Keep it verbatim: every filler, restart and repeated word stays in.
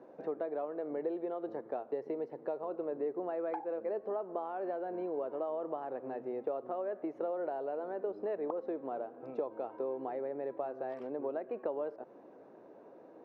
छोटा ग्राउंड है, मिडिल भी ना हो तो छक्का। जैसे ही मैं छक्का खाऊं तो मैं देखूं माई भाई की तरफ, कह रहे थोड़ा बाहर ज्यादा नहीं हुआ, थोड़ा और बाहर रखना चाहिए। चौथा हो गया, तीसरा ओवर डाला था मैं तो उसने रिवर्स स्वीप मारा चौका। तो माई भाई मेरे पास आए, उन्होंने बोला कि कवर्स